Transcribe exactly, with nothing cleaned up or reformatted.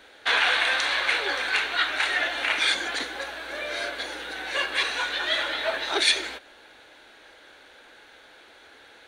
I feel